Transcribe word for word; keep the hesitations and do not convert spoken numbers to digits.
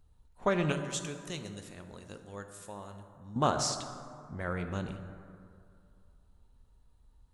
Quite an understood thing in the family that Lord Fawn must marry money.